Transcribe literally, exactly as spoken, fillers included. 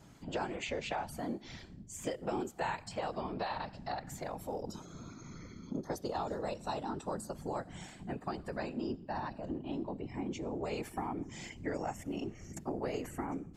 Janu Shirshasana. Sit bones back, tailbone back, exhale, fold. And press the outer right thigh down towards the floor and point the right knee back at an angle behind you, away from your left knee, away from